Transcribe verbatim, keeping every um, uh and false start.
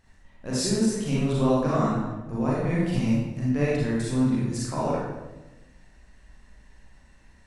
As soon as the king was well gone, the white bear came and begged her to undo his collar.